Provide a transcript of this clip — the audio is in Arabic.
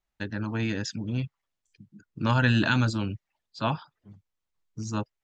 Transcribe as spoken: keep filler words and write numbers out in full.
الجنوبية اسمه إيه؟ نهر الأمازون، صح؟ بالظبط.